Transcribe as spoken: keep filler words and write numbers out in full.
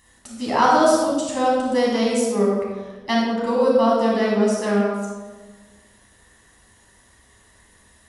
The others would turn to their day's work and would go about their diverse errands.